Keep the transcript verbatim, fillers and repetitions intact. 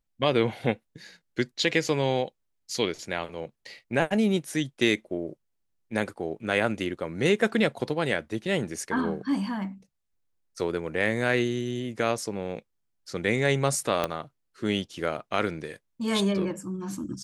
まあでも、ぶっちゃけその、そうですね、あの、何について、こう、なんかこう、悩んでいるか、明確には言葉にはできないんですけあ、ど、はいはい。そう、でも恋愛が、その、その恋愛マスターな雰囲気があるんで、いやいやいや、ちょっと、そんなそんな。